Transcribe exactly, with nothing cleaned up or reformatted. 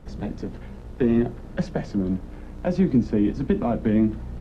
Aspect of being a specimen. As you can see, it's a bit like being